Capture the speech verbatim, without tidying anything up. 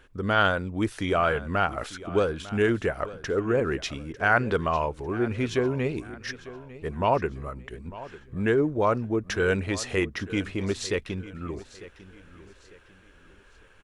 The man with the iron mask was, no doubt, a rarity and a marvel in his own age. In modern London, no one would turn his head to give him a second look.